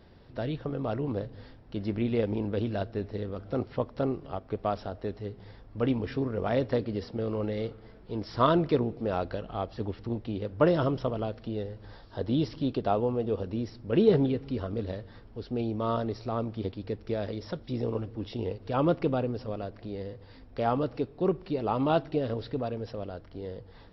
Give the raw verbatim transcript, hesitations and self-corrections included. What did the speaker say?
तारीख़ हमें मालूम है कि जिब्रील अमीन वही लाते थे, वक्तन फ़क्तन आपके पास आते थे। बड़ी मशहूर रिवायत है कि जिसमें उन्होंने इंसान के रूप में आकर आपसे गुफ्तगू की है, बड़े अहम सवालात किए हैं। हदीस की किताबों में जो हदीस बड़ी अहमियत की हामिल है, उसमें ईमान, इस्लाम की हकीकत क्या है, ये सब चीज़ें उन्होंने पूछी हैं। क़यामत के बारे में सवालात किए हैं, क़यामत के कुर्ब की अलामात क्या हैं, उसके बारे में सवालात किए हैं।